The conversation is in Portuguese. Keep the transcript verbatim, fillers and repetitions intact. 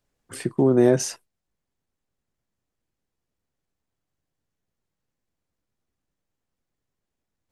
Eu fico nessa.